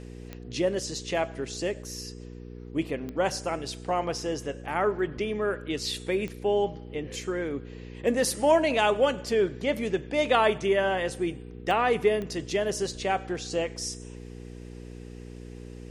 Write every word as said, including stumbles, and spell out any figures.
Genesis chapter six, we can rest on his promises that our Redeemer is faithful and true. And this morning I want to give you the big idea as we dive into Genesis chapter six.